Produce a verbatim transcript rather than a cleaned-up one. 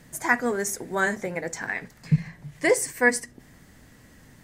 Let's tackle this one thing at a time. This first